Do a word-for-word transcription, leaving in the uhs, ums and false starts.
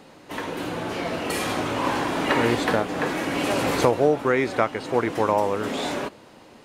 Braised duck. So whole braised duck is forty-four dollars.